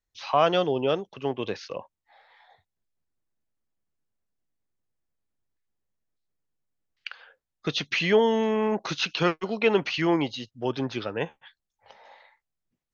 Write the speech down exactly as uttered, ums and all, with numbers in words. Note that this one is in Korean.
사 년, 오 년 그 정도 됐어. 그치, 비용, 그치, 결국에는 비용이지, 뭐든지 간에.